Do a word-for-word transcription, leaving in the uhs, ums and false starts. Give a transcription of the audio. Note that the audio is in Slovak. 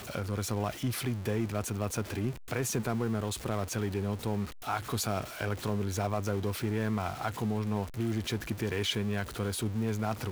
ktoré sa volá e-Fleet Day dvadsať dvadsaťtri. Presne tam budeme rozprávať celý deň o tom, ako sa elektromobily zavádzajú do firiem a ako možno využiť všetky tie riešenia, ktoré sú dnes na trhu.